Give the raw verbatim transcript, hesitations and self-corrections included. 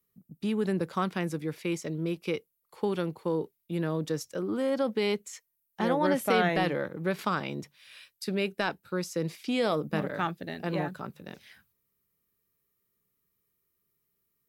be within the confines of your face and make it, quote unquote, you know, just a little bit, I don't want to say better, refined, to make that person feel better. More confident. And yeah. more confident.